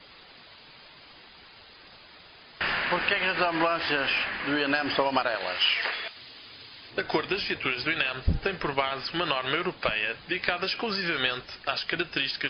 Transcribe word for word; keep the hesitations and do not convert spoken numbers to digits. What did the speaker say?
Por que as ambulâncias do I N E M são amarelas? A cor das viaturas do I N E M tem por base uma norma europeia dedicada exclusivamente às características